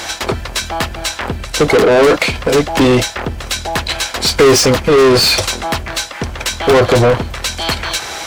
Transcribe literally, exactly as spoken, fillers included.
I think it will work. I think the spacing is workable.